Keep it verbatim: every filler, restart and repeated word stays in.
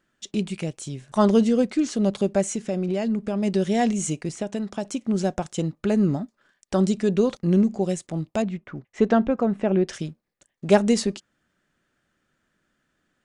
éducative. Prendre du recul sur notre passé familial nous permet de réaliser que certaines pratiques nous appartiennent pleinement, tandis que d'autres ne nous correspondent pas du tout. C'est un peu comme faire le tri. Garder ce qui